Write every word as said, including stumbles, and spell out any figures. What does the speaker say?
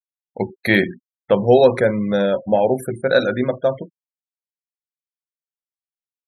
اوكي. طب هو كان معروف في الفرقة القديمة بتاعته؟